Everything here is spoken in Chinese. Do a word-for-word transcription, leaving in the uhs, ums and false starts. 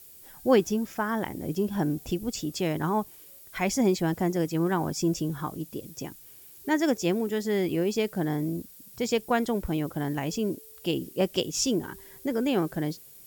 我已经发懒了，已经很提不起劲儿，然后还是很喜欢看这个节目，让我心情好一点这样。那这个节目就是有一些可能这些观众朋友可能来信给呃给信啊，那个内容可能